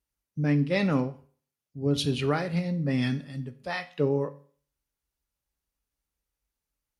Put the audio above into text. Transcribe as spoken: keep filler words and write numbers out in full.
Mangano was his right-hand man and "de facto"